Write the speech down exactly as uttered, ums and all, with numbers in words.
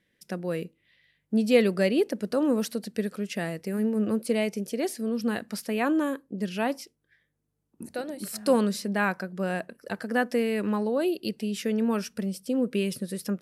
с тобой неделю горит, а потом его что-то переключает, и он, он теряет интерес, его нужно постоянно держать в тонусе. В тонусе, да, как бы. А когда ты малой, и ты еще не можешь принести ему песню, то есть там